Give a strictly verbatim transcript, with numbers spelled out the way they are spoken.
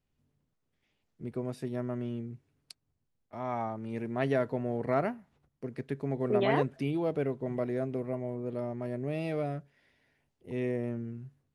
mi, ¿cómo se llama? Mi, ah, mi malla como rara, porque estoy como con la malla ¿Ya? antigua, pero convalidando ramos de la malla nueva. em,